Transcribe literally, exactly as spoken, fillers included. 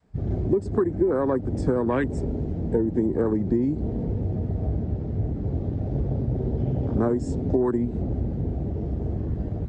Looks pretty good. I like the tail lights, everything L E D. Nice, sporty.